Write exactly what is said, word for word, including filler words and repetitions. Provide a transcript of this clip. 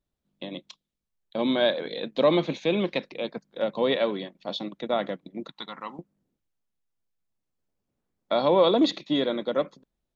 يعني هم الدراما في الفيلم كانت كانت قويه قوي يعني، فعشان كده عجبني، ممكن تجربه. آه، هو والله مش كتير، انا جربت